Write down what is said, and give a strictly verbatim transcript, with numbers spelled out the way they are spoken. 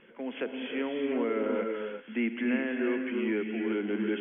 conception euh, des plans là, puis euh, pour le, le, le